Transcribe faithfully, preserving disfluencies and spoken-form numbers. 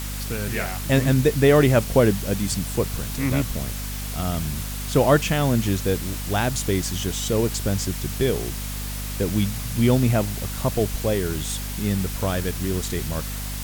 The, yeah. And, and th- they already have quite a, a decent footprint at mm-hmm. that point. Um, so our challenge is that lab space is just so expensive to build that we we only have a couple players in the private real estate market.